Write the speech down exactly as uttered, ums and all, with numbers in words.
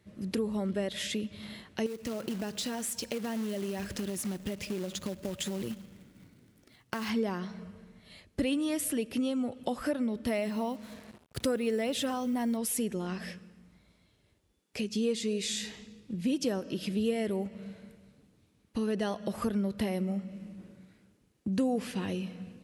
v druhom verši. A je to iba časť evanjelia, ktoré sme pred chvíľočkou počuli. A hľa, priniesli k nemu ochrnutého, ktorý ležal na nosidlách. Keď Ježiš videl ich vieru, povedal ochrnutému: Dúfaj,